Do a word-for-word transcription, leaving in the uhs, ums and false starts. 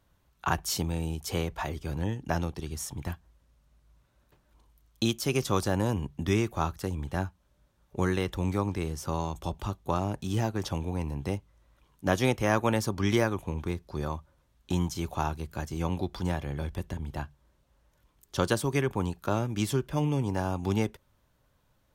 아침의 재발견을 나눠드리겠습니다. 이 책의 저자는 뇌과학자입니다. 원래 동경대에서 법학과 이학을 전공했는데 나중에 대학원에서 물리학을 공부했고요. 인지과학에까지 연구 분야를 넓혔답니다. 저자 소개를 보니까 미술평론이나 문예